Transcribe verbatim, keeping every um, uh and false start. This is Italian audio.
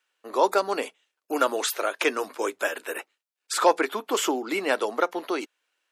Goga Monet, una mostra che non puoi perdere. Scopri tutto su lineadombra punto it.